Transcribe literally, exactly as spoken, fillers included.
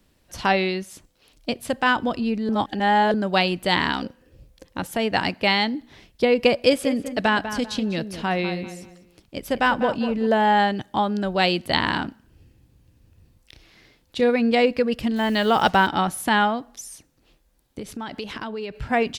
toes. It's about what you learn on the way down. I'll say that again. Yoga isn't, isn't about, about touching your toes. toes. It's, it's about, about what, what you learn on the way down. During yoga, we can learn a lot about ourselves. This might be how we approach